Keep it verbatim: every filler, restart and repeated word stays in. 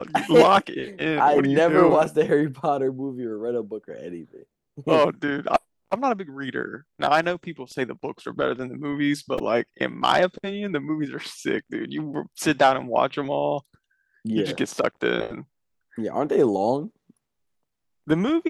Lock it in. I never watched the Harry Potter movie or read a book or anything. Oh, dude, I, I'm not a big reader. Now, I know people say the books are better than the movies, but, like, in my opinion, the movies are sick, dude. You sit down and watch them all, you yeah. just get sucked in. Yeah, aren't they long? The movie